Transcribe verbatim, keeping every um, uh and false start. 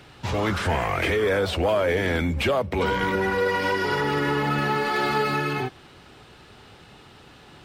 point five K S Y N Joplin.